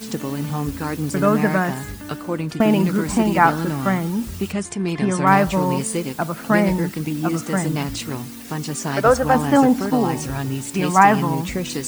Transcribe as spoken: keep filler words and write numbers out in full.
in home gardens in America, according to the University of Illinois, friends, because tomatoes are naturally acidic, vinegar can be used as a natural fungicide as well as a fertilizer on these tasty and nutritious